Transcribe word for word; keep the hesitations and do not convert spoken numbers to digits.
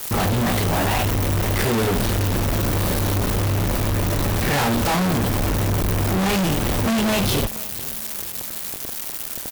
ก่อนนี่หมายถึงอะไรคือเราต้องไม่ไม่ไม่คิด